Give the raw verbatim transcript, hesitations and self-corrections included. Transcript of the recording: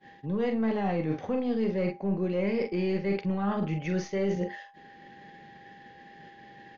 Noël Mala est le premier évêque congolais et évêque noir du diocèse